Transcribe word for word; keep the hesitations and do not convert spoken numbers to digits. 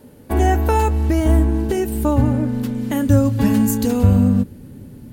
Never been before and opens door.